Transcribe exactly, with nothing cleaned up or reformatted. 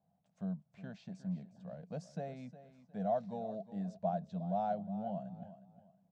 for pure shits and giggles, right? Let's say that our goal is by July first